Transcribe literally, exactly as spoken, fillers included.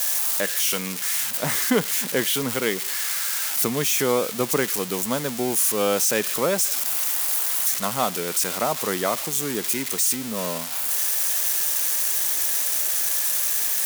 екшен, екшен гри. Тому що, до прикладу, в мене був сайд-квест, нагадую, це гра про якузу, який постійно